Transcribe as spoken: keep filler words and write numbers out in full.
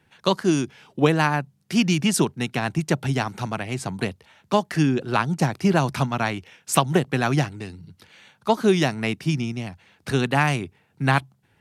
ก็คือเวลาที่ดีที่สุดในการที่จะพยายามทำอะไรให้สำเร็จก็คือหลังจากที่เราทำอะไรสำเร็จไปแล้วอย่างหนึ่งก็คืออย่างในที่นี้เนี่ยเธอได้นัด